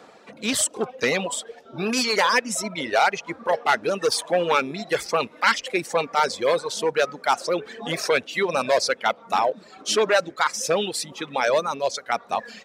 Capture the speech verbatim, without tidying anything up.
escutemos milhares e milhares de propagandas com uma mídia fantástica e fantasiosa sobre a educação infantil na nossa capital, sobre a educação no sentido maior na nossa capital.